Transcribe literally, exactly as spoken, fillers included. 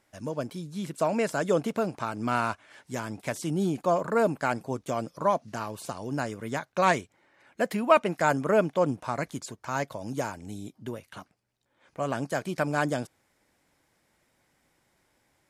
แต่เมื่อวันที่ยี่สิบสองเมษายนที่เพิ่งผ่านมายานแคสซินีก็เริ่มการโคจรรอบดาวเสาร์ในระยะใกล้และถือว่าเป็นการเริ่มต้นภารกิจสุดท้ายของยานนี้ด้วยครับเพราะหลังจากที่ทำงานอย่าง